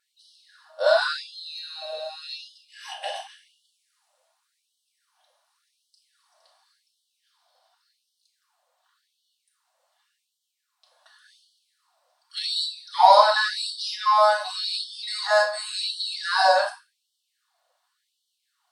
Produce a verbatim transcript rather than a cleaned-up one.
قال إسرائيل لأبيه